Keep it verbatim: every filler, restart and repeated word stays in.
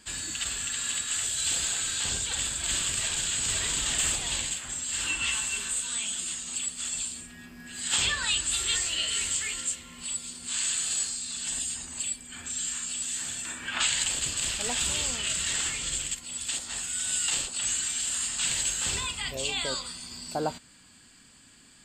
Kalah.